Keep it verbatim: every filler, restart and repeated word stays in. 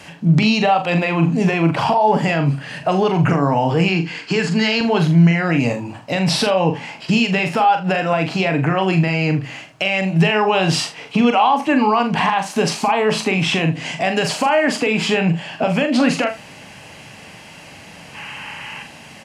beat up, and they would they would call him a little girl. He his name was Marion, and so he they thought that like he had a girly name. And there was, he would often run past this fire station, and this fire station eventually started